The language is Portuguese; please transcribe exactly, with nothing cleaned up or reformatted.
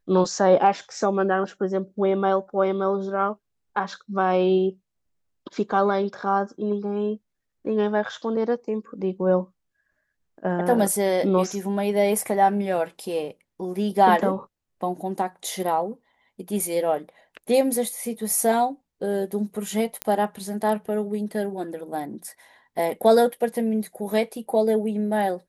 Não sei, acho que se eu mandarmos, por exemplo, um e-mail para o e-mail geral, acho que vai ficar lá enterrado e ninguém, ninguém vai responder a tempo, digo eu. Então, Ah, mas eh, não eu sei. tive uma ideia, se calhar melhor, que é ligar Então, para um contacto geral e dizer: olha, temos esta situação eh, de um projeto para apresentar para o Winter Wonderland. Eh, qual é o departamento correto e qual é o e-mail